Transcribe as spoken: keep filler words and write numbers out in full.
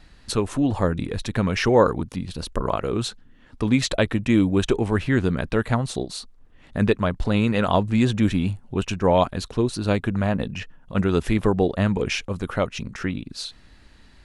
So foolhardy as to come ashore with these desperadoes, the least I could do was to overhear them at their councils, and that my plain and obvious duty was to draw as close as I could manage under the favorable ambush of the crouching trees.